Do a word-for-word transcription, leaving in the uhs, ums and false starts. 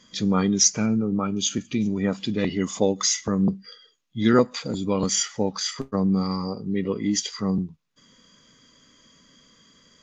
to minus ten or minus fifteen. We have today here folks from Europe as well as folks from uh, Middle East, from